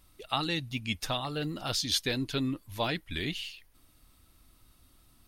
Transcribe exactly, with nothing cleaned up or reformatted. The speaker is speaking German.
Alle digitalen Assistenten weiblich?